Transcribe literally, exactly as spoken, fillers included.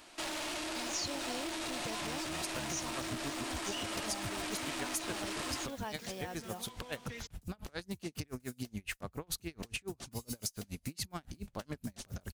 Il serait tout d'abord toujours agréable. На празднике Кирилл Евгеньевич Покровский вручил благодарственные письма и памятные подарки.